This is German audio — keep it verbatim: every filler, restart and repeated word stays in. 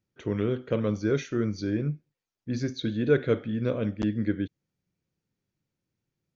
Tunnel kann man sehr schön sehen, wie sich zu jeder Kabine ein Gegengewicht